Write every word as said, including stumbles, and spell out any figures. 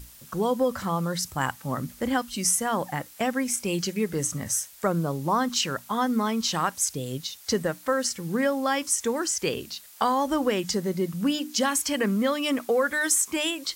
a global commerce platform that helps you sell at every stage of your business, from the launch your online shop stage to the first real-life store stage, all the way to the did we just hit a million orders stage.